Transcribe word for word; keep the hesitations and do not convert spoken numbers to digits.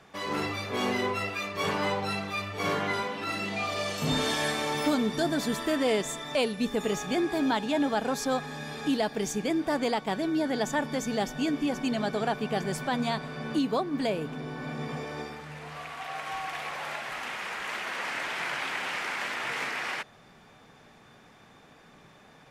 Con todos ustedes, el vicepresidente Mariano Barroso y la presidenta de la Academia de las Artes y las Ciencias Cinematográficas de España, Yvonne Blake.